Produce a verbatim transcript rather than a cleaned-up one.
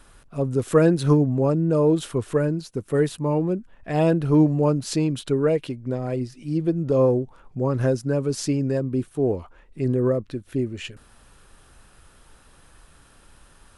of the friends whom one knows for friends the first moment, and whom one seems to recognize even though one has never seen them before, interrupted Feversham.